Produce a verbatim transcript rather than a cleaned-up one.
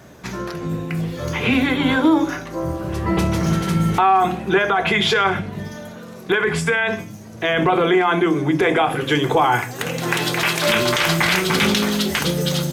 I hear you. Um, led by Keisha Livingston and Brother Leon Newton. We thank God for the junior choir.